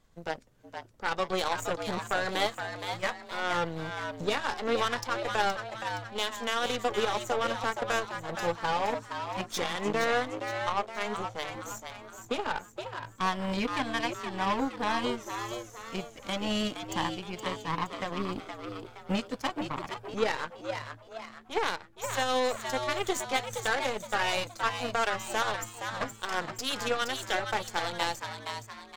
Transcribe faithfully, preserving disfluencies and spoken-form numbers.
but but probably also probably confirm also it. Confirm it. Yep. Um, yeah, and we want to talk about nationality, but we also want to talk about mental health, gender, all kinds of things. Yeah. And you can let us know, guys, if any topic you guys have that we need to talk about. Yeah. Yeah. Yeah. So to kind of just get started by talking about ourselves, um, Dee, do you want to start by telling us